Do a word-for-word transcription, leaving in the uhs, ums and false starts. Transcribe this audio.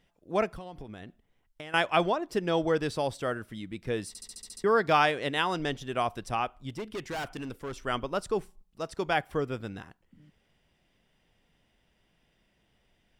What a compliment. And I, I wanted to know where this all started for you, because you're a guy, and Alan mentioned it off the top, you did get drafted in the first round, but let's go let's go back further than that.